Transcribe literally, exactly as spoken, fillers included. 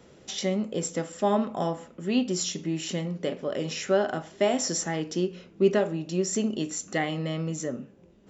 is the form of redistribution that will ensure a fair society without reducing its dynamism.